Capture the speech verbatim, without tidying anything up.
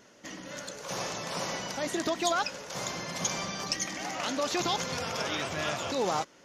対する東京は安藤シュート。いいですね。今日は